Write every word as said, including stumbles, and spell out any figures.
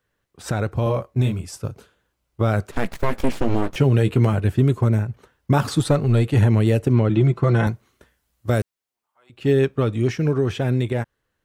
سر پا نمیستاد و تک تک شما، چه اونایی که معرفی میکنن، مخصوصا اونایی که حمایت مالی میکنن و اونایی که رادیوشون رو روشن نگه